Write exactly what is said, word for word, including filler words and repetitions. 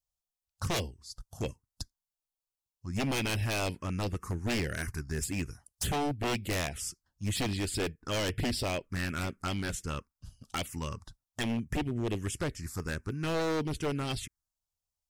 Closed quote. Well, you might not have another career after this either. Two big gaffes. You should have just said, all right, peace out, man. I, I messed up. I flubbed. And people would have respected you for that. But no, Mister Anas,